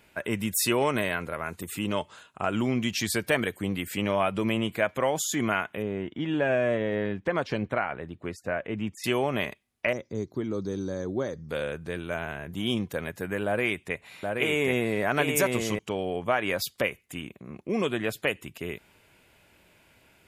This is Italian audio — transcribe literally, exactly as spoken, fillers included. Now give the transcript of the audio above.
edizione andrà avanti fino all'undici settembre, quindi fino a domenica prossima. Eh, il, eh, il tema centrale di questa edizione è quello del web, del, di internet, della rete, la rete è analizzato e... sotto vari aspetti. Uno degli aspetti che